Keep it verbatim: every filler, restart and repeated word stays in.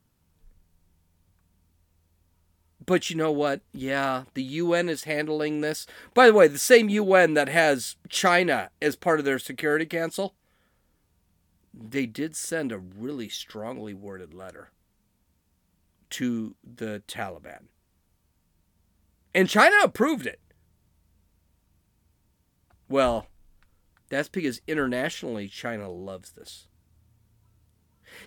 But you know what? Yeah, the U N is handling this. By the way, the same U N that has China as part of their Security Council, they did send a really strongly worded letter to the Taliban. And China approved it. Well, that's because internationally China loves this.